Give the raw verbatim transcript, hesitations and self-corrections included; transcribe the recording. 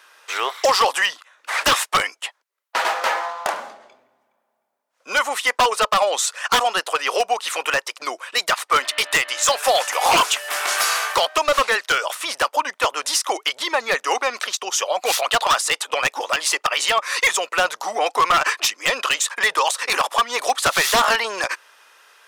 Bonjour. Aujourd'hui, Daft Punk. Ne vous fiez pas aux apparences. Avant d'être des robots qui font de la techno, les Daft Punk étaient des enfants du rock. Quand Thomas Bangalter, fils d'un producteur de disco, et Guy Maniel de Obem Christo se rencontrent en quatre-vingt-sept dans la cour d'un lycée parisien, ils ont plein de goûts en commun. Jimi Hendrix, les Doors et leur premier groupe s'appelle Darlene.